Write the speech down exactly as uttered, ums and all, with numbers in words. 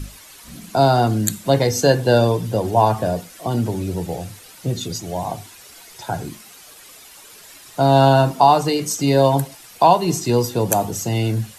Um, like I said, though, the lockup, unbelievable. It's just locked tight. Um, Oz eight steel. All these steels feel about the same.